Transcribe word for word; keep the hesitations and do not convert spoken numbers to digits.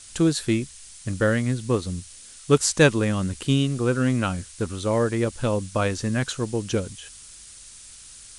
to his feet, and baring his bosom, looked steadily on the keen, glittering knife that was already upheld by his inexorable judge.